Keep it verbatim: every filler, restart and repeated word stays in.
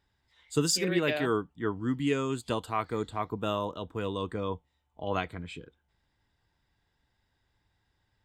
So this is going to be like go. your your Rubio's, Del Taco, Taco Bell, El Pollo Loco, all that kind of shit.